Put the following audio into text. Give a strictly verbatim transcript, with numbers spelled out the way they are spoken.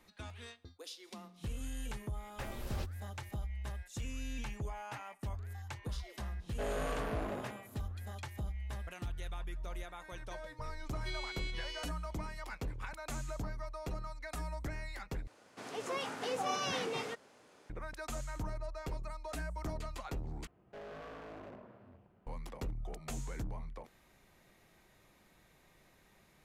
Where she want? He want fuck, fuck, fuck, fuck. She want fuck. Where she want? He want fuck, fuck, fuck, fuck. Pero nos lleva victoria bajo el top. Hey man, you sign man. Llegaron los Fireman. A darle fuego a todos los que no lo creían. Ese, ese. Rechazo en el ruedo demostrándole puro cantal. Pantón como el pantón.